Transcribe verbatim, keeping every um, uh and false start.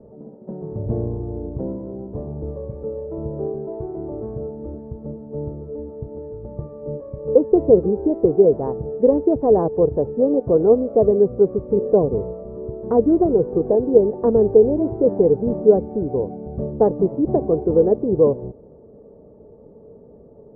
Este servicio te llega gracias a la aportación económica de nuestros suscriptores. Ayúdanos tú también a mantener este servicio activo. Participa con tu donativo